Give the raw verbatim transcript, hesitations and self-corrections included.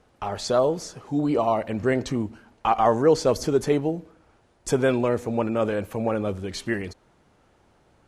ourselves, who we are, and bring to our, our real selves to the table to then learn from one another and from one another's experience.